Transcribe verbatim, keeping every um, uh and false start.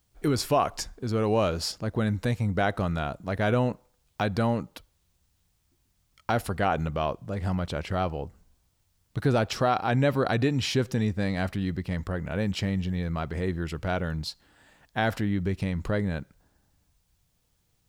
it was fucked is what it was. Like when thinking back on that, like I don't, I don't, I've forgotten about like how much I traveled because I try, I never, I didn't shift anything after you became pregnant. I didn't change any of my behaviors or patterns after you became pregnant.